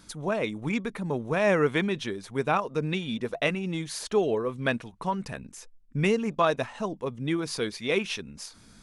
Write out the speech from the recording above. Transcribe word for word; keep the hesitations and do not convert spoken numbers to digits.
way, we become aware of images without the need of any new store of mental content, merely by the help of new associations.